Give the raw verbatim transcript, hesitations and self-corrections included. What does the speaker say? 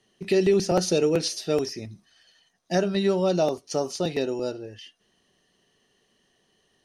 Tikkal i wteɣ aserwal s tfawtin, armi uɣaleɣ d taḍsa gar warrac.